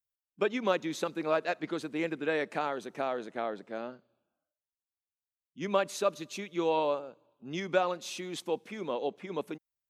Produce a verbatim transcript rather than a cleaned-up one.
But you might do something like that because at the end of the day, a car is a car is a car is a car. You might substitute your New Balance shoes for Puma or Puma for